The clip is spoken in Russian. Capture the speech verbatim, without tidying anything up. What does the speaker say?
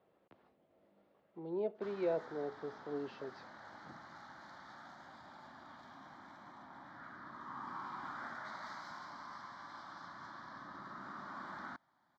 Мне приятно это слышать.